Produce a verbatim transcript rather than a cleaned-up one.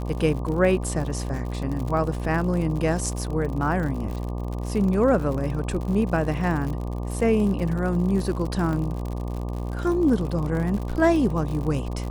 It gave great satisfaction, and while the family and guests were admiring it, Signora Vallejo took me by the hand, saying in her own musical tongue, "Come, little daughter, and play while you wait."